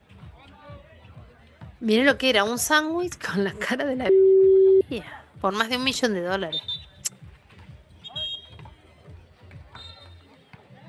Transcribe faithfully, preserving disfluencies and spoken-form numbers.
Mirá lo que era, un sándwich con la cara de la... por más de un millón de dólares.